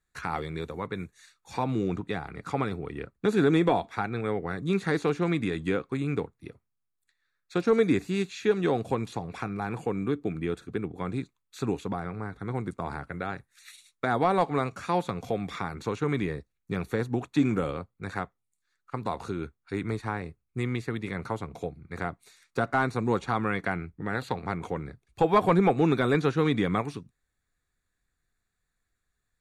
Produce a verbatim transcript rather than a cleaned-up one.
ข่าวอย่างเดียวแต่ว่าเป็นข้อมูลทุกอย่างเนี่ยเข้ามาในหัวเยอะหนังสือเล่มนี้บอกพาร์ทนึงเลยบอกว่ายิ่งใช้โซเชียลมีเดียเยอะก็ยิ่งโดดเดี่ยวโซเชียลมีเดียที่เชื่อมโยงคน สองพัน ล้านคนด้วยปุ่มเดียวถือเป็นอุปกรณ์ที่สะดวกสบายมากๆทำให้คนติดต่อหากันได้แต่ว่าเรากำลังเข้าสังคมผ่านโซเชียลมีเดียอย่าง Facebook จริงเหรอนะครับคำตอบคือเฮ้ยไม่ใช่นี่ไม่ใช่วิธีการเข้าสังคมนะครับจากการสำรวจชาวอเมริกันประมาณสัก สองพัน คนเนี่ยพบว่าคนที่หมกมุ่นกับการเล่นโซเชียลมีเดียมักรู้สึก